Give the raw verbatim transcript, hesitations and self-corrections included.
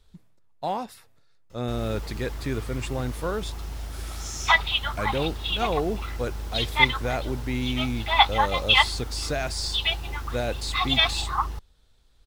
off uh, to get to the finish line first? I don't know, but I think that would be uh, a success that speaks